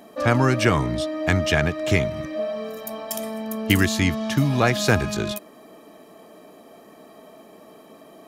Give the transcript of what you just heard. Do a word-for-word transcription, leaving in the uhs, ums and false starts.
Tamara Jones and Janet King. He received two life sentences